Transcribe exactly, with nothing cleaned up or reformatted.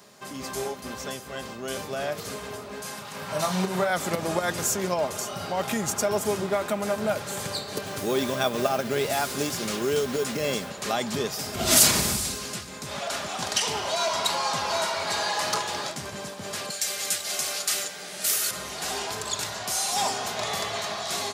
Keith Ford from the Saint Francis Red Flash. And I'm Lou Radford of the Wagner Seahawks. Marquise, tell us what we got coming up next. Boy, you're going to have a lot of great athletes and a real good game like this.